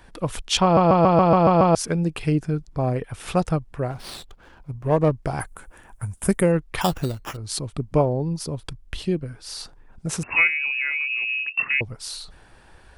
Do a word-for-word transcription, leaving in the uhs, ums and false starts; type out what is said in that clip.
of charts indicated by a flatter breast, a broader back, and thicker cartilages of the bones of the pubis. This is pelvis.